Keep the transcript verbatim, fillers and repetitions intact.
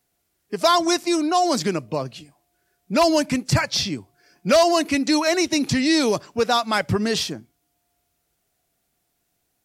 If I'm with you, no one's going to bug you. No one can touch you. No one can do anything to you without my permission.